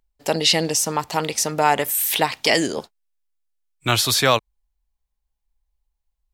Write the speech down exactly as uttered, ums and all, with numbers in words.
Utan det kändes som att han liksom började flacka ur. När social